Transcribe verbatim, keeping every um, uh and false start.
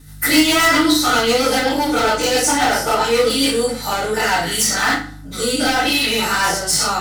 क्रिया रूप संयोजनको प्रत्यक्ष र सहयोगी रूपहरूका बीचमा द्वैतरीय विभाजन छ।